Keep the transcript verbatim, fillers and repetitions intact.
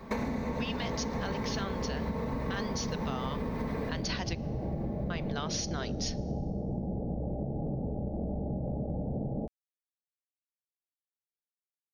We met Alexander and the bar and had a time last night.